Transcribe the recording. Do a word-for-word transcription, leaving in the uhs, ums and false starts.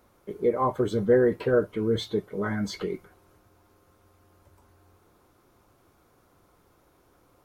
It offers a very characteristic landscape.